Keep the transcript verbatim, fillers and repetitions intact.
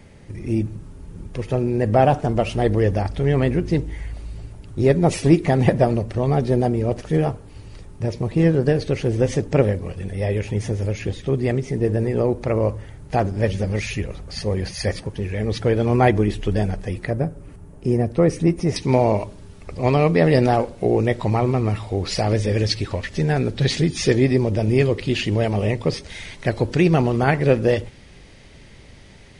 i pošto ne baratam baš najbolje datumima, međutim jedna slika nedavno pronađena mi je otkrila da smo hiljadu devetsto šezdeset prve. godine, ja još nisam završio studij, mislim da je Danilo upravo tad već završio svoju svetsku književnost kao jedan od najboljih studenata ikada. I na toj slici smo, ona je objavljena u nekom almanahu Saveza jevrejskih opština, na toj slici se vidimo Danilo, Kiš i moja malenkost kako primamo nagrade